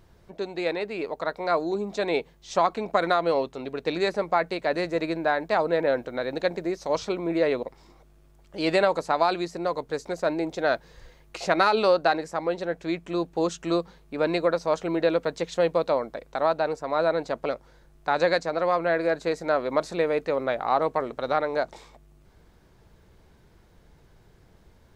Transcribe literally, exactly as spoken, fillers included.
ఉంటుంది అనేది ఒక రకంగా ఊహించని షాకింగ్ పరిణామం అవుతుంది. ఇప్పుడు తెలుగుదేశం పార్టీకి అదే జరిగిందా అంటే అవుననే అంటున్నారు. ఎందుకంటే ఇది సోషల్ మీడియా యుగం. ఏదైనా ఒక సవాల్ విసిరిన, ఒక ప్రశ్న సంధించిన క్షణాల్లో దానికి సంబంధించిన ట్వీట్లు, పోస్టులు ఇవన్నీ కూడా సోషల్ మీడియాలో ప్రత్యక్షమైపోతూ ఉంటాయి. తర్వాత దానికి సమాధానం చెప్పలేం. తాజాగా చంద్రబాబు నాయుడు గారు చేసిన విమర్శలు ఏవైతే ఉన్నాయో, ఆరోపణలు ప్రధానంగా